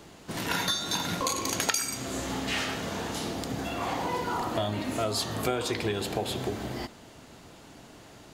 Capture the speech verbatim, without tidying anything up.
and as vertically as possible.